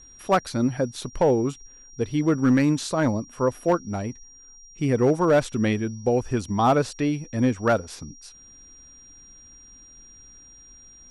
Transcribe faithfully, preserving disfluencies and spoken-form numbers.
Flexen had supposed that he would remain silent for a fortnight. He had overestimated both his modesty and his reticence.